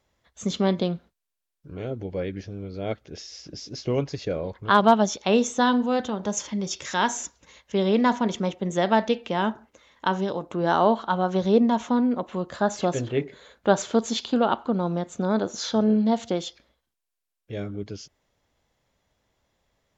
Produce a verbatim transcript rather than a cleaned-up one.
Ist nicht mein Ding. Ja, wobei, wie schon gesagt, es, es, es lohnt sich ja auch, ne? Aber was ich eigentlich sagen wollte, und das fände ich krass, wir reden davon, ich meine, ich bin selber dick, ja, aber wir, und du ja auch, aber wir reden davon, obwohl krass, du Ich bin hast, dick. du hast vierzig Kilo abgenommen jetzt, ne? Das ist schon heftig. Ja, gut, das